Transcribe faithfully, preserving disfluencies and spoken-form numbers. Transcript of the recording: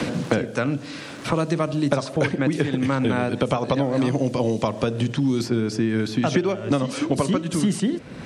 titeln. För att det var lite alors, svårt med oui, filmen. Euh, pardon, pardon mais on, on parle pas du tout. C'est, c'est suédois. Non, non, on parle si, pas du tout. Si, si.